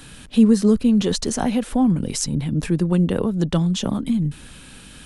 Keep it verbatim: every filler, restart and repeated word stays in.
He was looking just as I had formerly seen him through the window of the Donjon Inn.